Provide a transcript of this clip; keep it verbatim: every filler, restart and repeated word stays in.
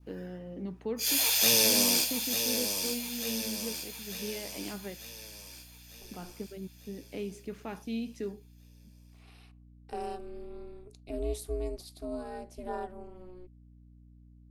uh, no Porto, e a licenciatura foi em Biotecnologia em Aveiro. Basicamente é isso que eu faço. E tu? Um, eu neste momento estou a tirar um